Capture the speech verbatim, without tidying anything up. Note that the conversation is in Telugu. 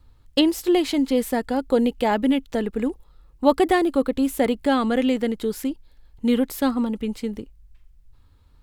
ఇన్స్టలేషన్ చేసాక కొన్ని క్యాబినెట్ తలుపులు ఒకదానికొకటి సరిగ్గా అమరలేదని చూసి నిరుత్సాహమనిపించింది.